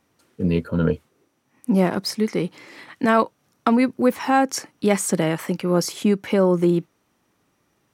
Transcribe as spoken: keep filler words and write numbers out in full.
in the economy. Yeah, absolutely. Now, and we we've heard yesterday, I think it was Hugh Pill, the